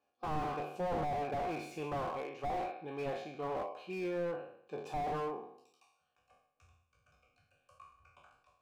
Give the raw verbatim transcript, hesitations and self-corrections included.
um, the formatting that H T M L page, right? Let me actually go up here, the title.